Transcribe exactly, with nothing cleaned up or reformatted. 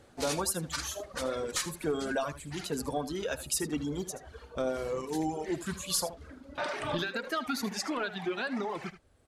Bah moi ça me touche, euh, je trouve que la République elle se grandit à fixer des limites euh, aux, aux plus puissants. Il a adapté un peu son discours à la ville de Rennes, non un peu...